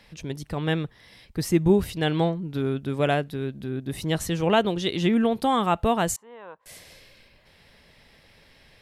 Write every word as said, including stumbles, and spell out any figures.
Je me dis quand même que c'est beau finalement de, de, voilà, de, de, de finir ces jours-là. Donc j'ai, j'ai eu longtemps un rapport assez... Euh...